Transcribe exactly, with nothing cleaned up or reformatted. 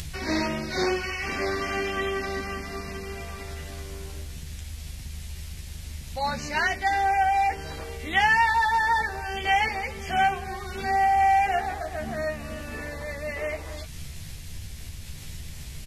باشد لعل تو